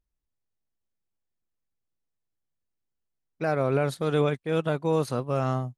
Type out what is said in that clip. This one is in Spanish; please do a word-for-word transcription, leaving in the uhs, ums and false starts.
Claro, hablar sobre cualquier otra cosa para